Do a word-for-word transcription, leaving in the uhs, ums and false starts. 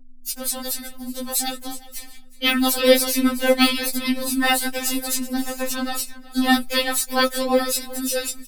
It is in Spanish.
Estos son los puntos más altos. Piernas gruesas y intermedias, tuvimos más de trescientas cincuenta personas durante las cuatro horas entonces.